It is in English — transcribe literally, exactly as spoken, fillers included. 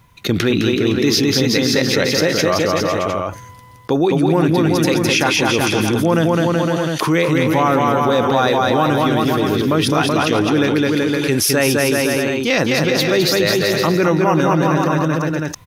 completely, completely disciplined, et cetera, et cetera. But what you want to do is take the shackles off them. You want to create an environment whereby one of your individuals, most likely Joe Willock, can say, yeah, there's a space there. I'm going to run it.